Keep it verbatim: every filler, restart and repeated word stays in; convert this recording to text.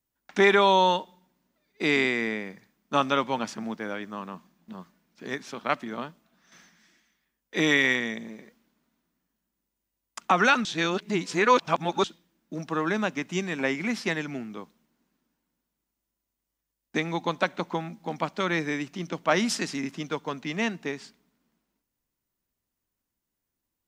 Pero, eh, no, no lo pongas en mute, David, no, no, no. Eso es rápido, ¿eh? eh hablando de un problema que tiene la iglesia en el mundo. Tengo contactos con, con pastores de distintos países y distintos continentes.